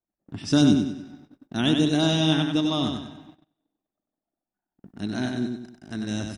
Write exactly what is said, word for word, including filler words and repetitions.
أحسنت. أعد الآية يا عبد الله. الآن